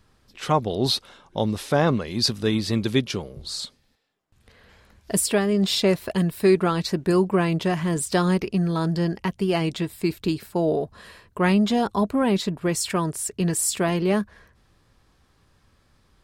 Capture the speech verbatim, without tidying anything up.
troubles on the families of these individuals. Australian chef and food writer Bill Granger has died in London at the age of fifty-four. Granger operated restaurants in Australia,